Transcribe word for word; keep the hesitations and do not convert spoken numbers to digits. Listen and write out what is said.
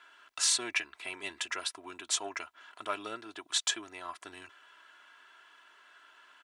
A surgeon came in to dress the wounded soldier, and I learned that it was two in the afternoon.